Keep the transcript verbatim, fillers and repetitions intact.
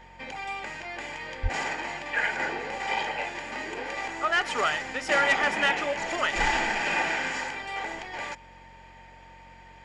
Oh, that's right. This area has an actual point.